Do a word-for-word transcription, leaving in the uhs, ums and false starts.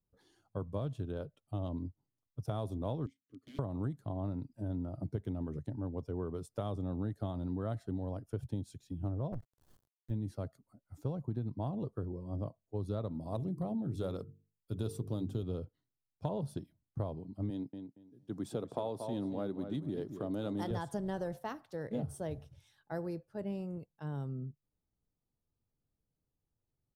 our budget at um, one thousand dollars per car on recon, and, and uh, I'm picking numbers, I can't remember what they were, but it's one thousand dollars on recon, and we're actually more like fifteen hundred dollars, sixteen hundred dollars. And he's like, I feel like we didn't model it very well. I thought, well, is that a modeling problem, or is that a, a discipline to the policy problem? I mean, in, in, did we set a policy, policy and why did we deviate, we deviate from it? I mean, and yes. that's another factor. Yeah. It's like, are we putting, um,